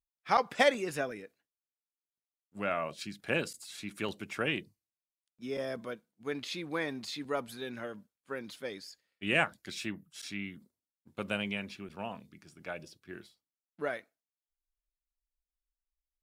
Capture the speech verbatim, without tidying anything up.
How petty is Elliot? Well, she's pissed. She feels betrayed. Yeah, but when she wins, she rubs it in her friend's face. Yeah, because she, she, but then again, she was wrong because the guy disappears. Right.